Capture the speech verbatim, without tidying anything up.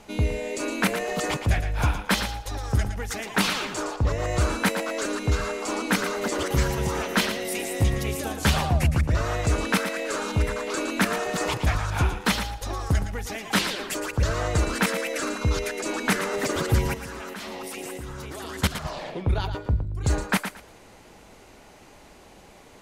Yeah, yeah. Represent. Un rap